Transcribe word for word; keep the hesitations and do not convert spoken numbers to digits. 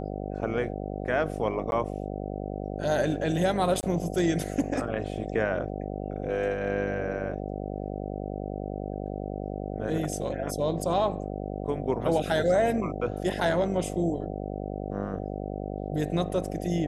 خليك كاف ولا قاف؟ آه ال- اللي هي معلهاش نقطتين. ماشي كاف. آه... ايه سؤال, سؤال صعب. كونجر هو مثلا. حيوان، في حيوان مشهور آه. بيتنطط كتير.